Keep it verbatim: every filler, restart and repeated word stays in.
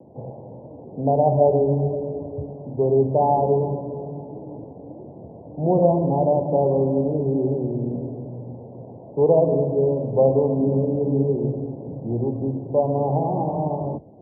नरहरि गुरुचारु मुर नर कवि सुररिगे बलु नीली इरुदिप्पमः